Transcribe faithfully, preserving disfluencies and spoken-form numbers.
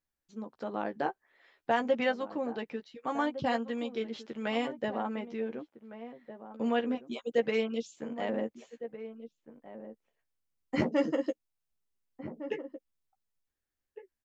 noktalarda. Ben de biraz o konuda kötüyüm ama kendimi geliştirmeye devam ediyorum. Umarım hediyemi de beğenirsin. Evet. de beğenirsin. Evet.